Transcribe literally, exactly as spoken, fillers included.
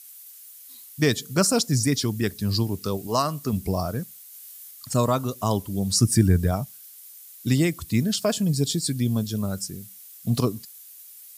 Deci, găsește zece obiecte în jurul tău la întâmplare sau roagă alt om să ți le dea, le iei cu tine și faci un exercițiu de imaginație.